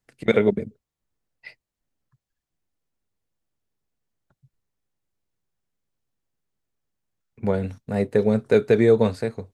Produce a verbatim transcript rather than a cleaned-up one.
¿Qué me recomiendo? Bueno, ahí te cuento, te pido consejos.